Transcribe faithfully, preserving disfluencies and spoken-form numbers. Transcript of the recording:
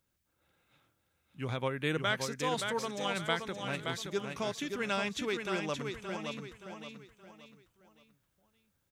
You'll have all your data back. It's all stored on the line and backed up. So give them a call, two three nine, two eight three, one one two zero.